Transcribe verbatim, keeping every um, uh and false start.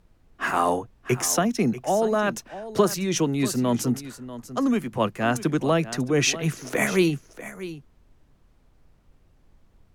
How exciting. All that, plus the usual news and nonsense on the Movie Podcast. I would like to wish a very, very